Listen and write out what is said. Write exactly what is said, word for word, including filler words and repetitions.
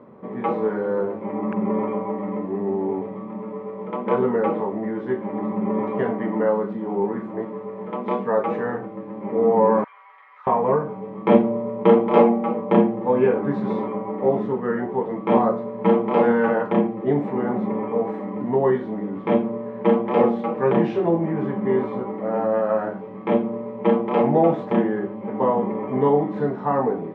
is an element of music. It can be melody or rhythmic structure or color. Oh yeah, this is also a very important part, the influence of noise music. Because traditional music is uh, mostly about notes and harmony.